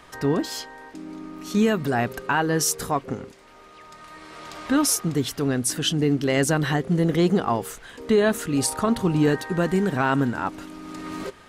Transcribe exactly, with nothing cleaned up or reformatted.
durch. Hier bleibt alles trocken. Bürstendichtungen zwischen den Gläsern halten den Regen auf. Der fließt kontrolliert über den Rahmen ab.